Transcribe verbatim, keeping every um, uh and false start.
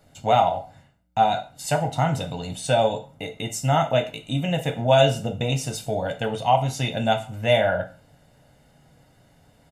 as well, uh, several times, I believe. So it, it's not like, even if it was the basis for it, there was obviously enough there